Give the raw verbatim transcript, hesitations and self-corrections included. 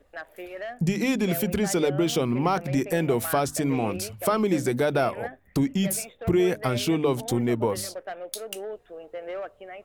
The Eid al-Fitr celebration marks the end of fasting month. Families they gather to eat, pray, and show love to neighbors.